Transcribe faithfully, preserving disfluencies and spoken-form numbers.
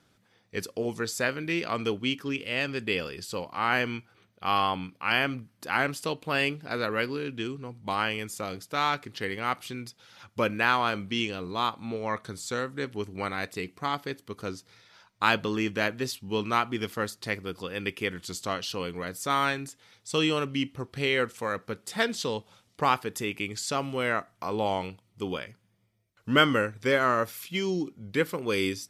It's over seventy on the weekly and the daily. So I'm um I am I am still playing as I regularly do, you know, buying and selling stock and trading options. But now I'm being a lot more conservative with when I take profits, because I believe that this will not be the first technical indicator to start showing red signs. So you want to be prepared for a potential profit taking somewhere along the way. Remember, there are a few different ways